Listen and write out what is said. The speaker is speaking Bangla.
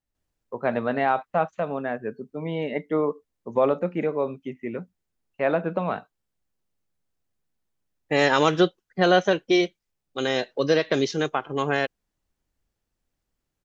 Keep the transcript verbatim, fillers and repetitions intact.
ওখানে মানে আবছা আবছা মনে আছে। তো তুমি একটু বলো তো কিরকম কি ছিল, খেয়াল আছে তোমার? হ্যাঁ, আমার যত খেয়াল আছে আর কি, মানে ওদের একটা মিশনে পাঠানো হয়